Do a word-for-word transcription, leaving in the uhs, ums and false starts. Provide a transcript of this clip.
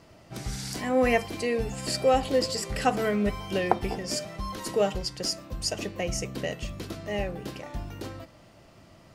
And all we have to do for Squirtle is just cover him with blue, because Squirtle's just such a basic bitch. There we go.